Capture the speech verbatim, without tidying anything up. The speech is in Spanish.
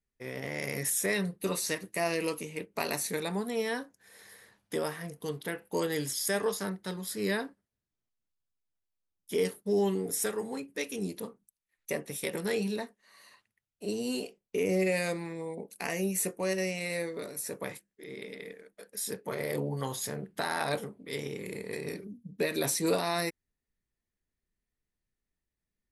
eh, centro, cerca de lo que es el Palacio de la Moneda, te vas a encontrar con el Cerro Santa Lucía, que es un cerro muy pequeñito, que antes era una isla, y em, ahí se puede, se puede, eh, se puede uno sentar, eh, ver la ciudad.